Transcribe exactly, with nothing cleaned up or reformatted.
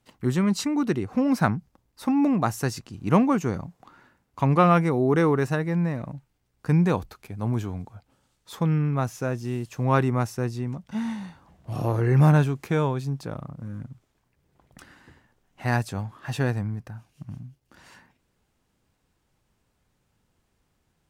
요즘은 친구들이 홍삼, 손목 마사지기 이런 걸 줘요. 건강하게 오래오래 살겠네요. 근데 어떡해, 너무 좋은 걸. 손 마사지, 종아리 마사지 막 어, 얼마나 좋게요 진짜. 네. 해야죠. 하셔야 됩니다. 음.